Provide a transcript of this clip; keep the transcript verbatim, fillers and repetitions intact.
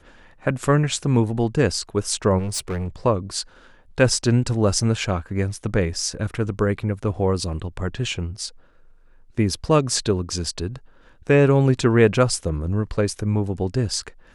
had furnished the movable disc with strong spring plugs, destined to lessen the shock against the base after the breaking of the horizontal partitions. These plugs still existed. They had only to readjust them and replace the movable disc,